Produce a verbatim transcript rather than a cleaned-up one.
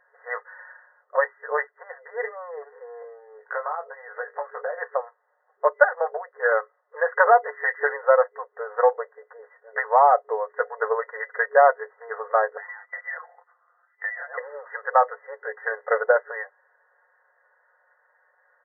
Ось, ось ці збірні і Канади з Альфонсо Девісом, от теж, мабуть, не сказати, що якщо він зараз тут зробить якісь дива, то це буде велике відкриття, адже всі його знають чемпіонату світу, якщо він проведе свої